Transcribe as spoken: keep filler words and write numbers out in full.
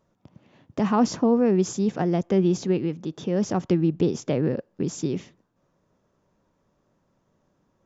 the household will receive a letter this week with details of the rebates they will receive